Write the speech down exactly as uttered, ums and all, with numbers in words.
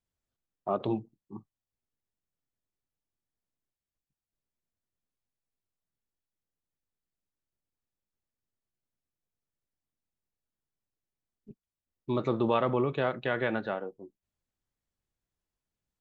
हाँ तुम। मतलब दोबारा बोलो, क्या क्या कहना चाह रहे हो तुम?